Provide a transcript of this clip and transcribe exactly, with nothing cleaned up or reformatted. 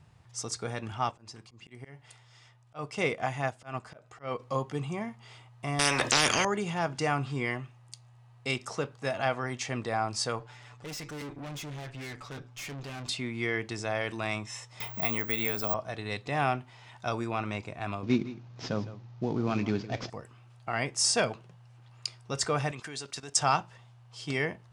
So let's go ahead and hop into the computer here. Okay, I have Final Cut Pro open here, and I already have down here a clip that I've already trimmed down. So basically, once you have your clip trimmed down to your desired length and your videos all edited down, uh, we want to make an M O V. So what we want to do is export. Alright, so let's go ahead and cruise up to the top here